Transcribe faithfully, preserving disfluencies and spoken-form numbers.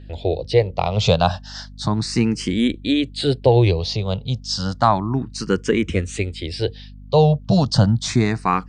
火箭当选啊，从星期一一直都有新闻，一直到录制的这一天星期四都不曾缺乏